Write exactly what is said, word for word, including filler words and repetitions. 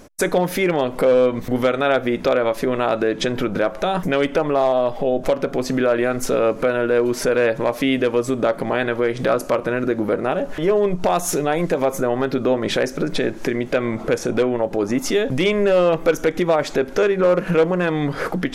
Se confirmă că guvernarea viitoare va fi una de centru-dreapta. Ne uităm la o foarte posibilă alianță P N L U S R. Va fi de văzut dacă mai e nevoie și de alți parteneri de guvernare. E un pas înainte față de momentul două mii șaisprezece. Trimitem P S D-ul în opoziție. Din perspectiva așteptărilor, rămânem cu picioare